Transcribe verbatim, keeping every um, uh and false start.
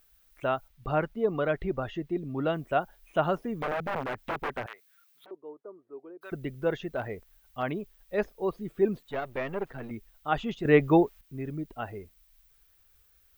चा भारतीय मराठी भाषेतील मुलांचा साहसी विनोदी नाट्यपट आहे, जो गौतम जोगळेकर दिग्दर्शित आहे आणि एस ओ सी फिल्म्सच्या बॅनरखाली आशिष रेगो निर्मित आहे.